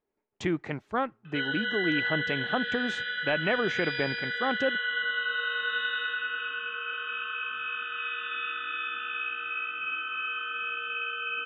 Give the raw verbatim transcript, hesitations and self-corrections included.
to confront the legally hunting hunters that never should have been confronted.